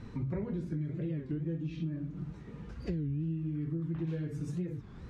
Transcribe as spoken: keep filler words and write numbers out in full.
Проводятся мероприятия упрядочные, и выделяются средства